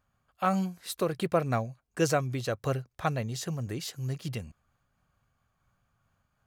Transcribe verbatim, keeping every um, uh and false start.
आं स्ट'र किपारनाव गोजाम बिजाबफोर फान्नायनि सोमोन्दै सोंनो गिदों।